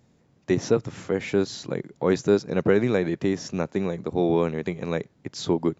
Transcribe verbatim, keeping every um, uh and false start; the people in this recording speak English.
they serve the freshest like oysters and apparently like they taste nothing like the whole world and everything and like it's so good